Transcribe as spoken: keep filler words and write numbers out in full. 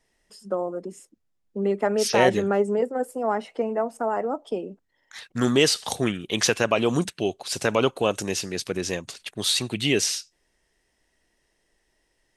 dólares. Meio que a metade, Sério? mas mesmo assim eu acho que ainda é um salário ok. No mês ruim, em que você trabalhou muito pouco, você trabalhou quanto nesse mês, por exemplo? Tipo uns cinco dias?